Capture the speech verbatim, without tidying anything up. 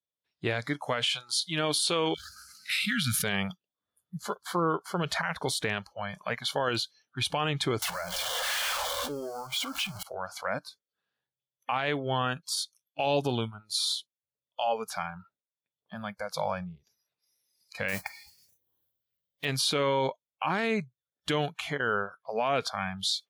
Yeah, good questions. You know, so here's the thing. For, for from a tactical standpoint, like as far as responding to a threat or searching for a threat, I want all the lumens all the time. And like that's all I need. Okay. And so I don't care a lot of times